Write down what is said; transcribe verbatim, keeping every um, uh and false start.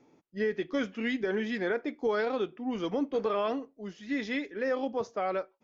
Il a été construit dans l'usine Latécoère de Toulouse-Montauban où siégeait l'Aéropostale.